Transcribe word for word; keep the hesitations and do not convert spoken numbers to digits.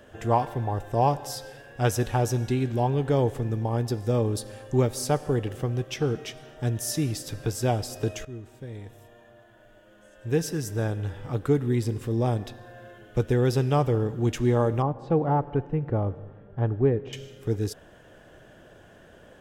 drop from our thoughts, as it has indeed long ago from the minds of those who have separated from the Church and ceased to possess the true faith. This is, then, a good reason for Lent, but there is another which we are not so apt to think of, and which, for this